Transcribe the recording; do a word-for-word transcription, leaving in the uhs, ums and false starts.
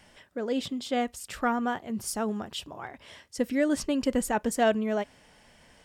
relationships, trauma, and so much more. So if you're listening to this episode and you're like,